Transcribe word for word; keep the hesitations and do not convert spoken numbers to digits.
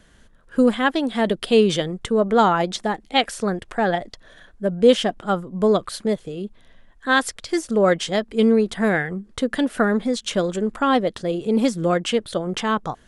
who, having had occasion to oblige that excellent prelate, the Bishop of Bullocksmithy, asked his lordship in return to confirm his children privately in his lordship's own chapel.